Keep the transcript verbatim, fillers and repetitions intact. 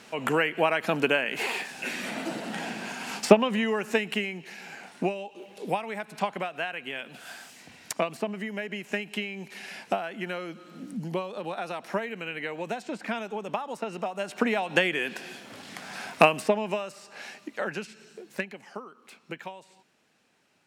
Oh, great, why'd I come today? Some of you are thinking, well, why do we have to talk about that again? Um, some of you may be thinking, uh, you know, well, as I prayed a minute ago, well, that's just kind of what the Bible says about that's pretty outdated. Um, some of us are just think of hurt because